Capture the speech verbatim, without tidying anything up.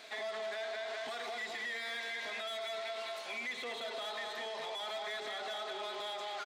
पर इसलिए पंद्रह अगस्त उन्नीस सौ सैंतालीस को हमारा देश आजाद हुआ था।